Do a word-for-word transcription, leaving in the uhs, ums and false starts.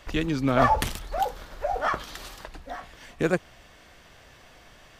Я не знаю. Я так